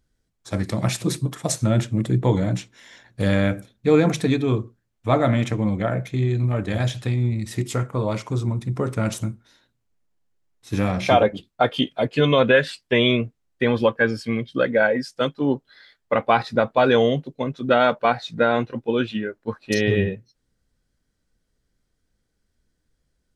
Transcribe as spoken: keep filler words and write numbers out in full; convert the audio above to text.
sabe? Então, acho isso muito fascinante, muito empolgante. É, eu lembro de ter lido vagamente em algum lugar que no Nordeste tem sítios arqueológicos muito importantes, né? Você já Cara, chegou? aqui, aqui, aqui no Nordeste tem, tem uns locais assim muito legais, tanto para a parte da paleonto quanto da parte da antropologia, Sim. porque